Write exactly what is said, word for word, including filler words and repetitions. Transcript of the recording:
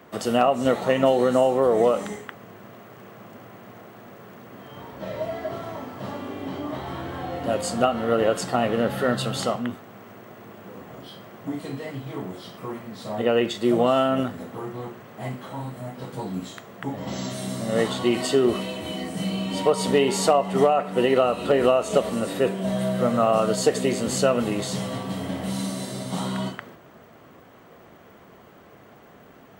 It's an album they're playing over and over, or what? That's nothing really. That's kind of interference from something. We can then hear what's occurring inside. I got H D one. The burglar and contact the police. And H D two. It's supposed to be soft rock, but they play a lot of stuff from the fifth, from uh, the sixties and seventies.